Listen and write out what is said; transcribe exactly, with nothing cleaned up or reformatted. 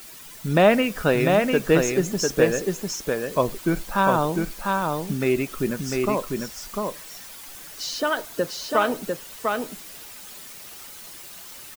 Many claim Many that, this, claim is the that this is the spirit of Urpal, Urpal, Mary Queen of Mary Scots. Queen of Scots. Shut the front, Shut the front.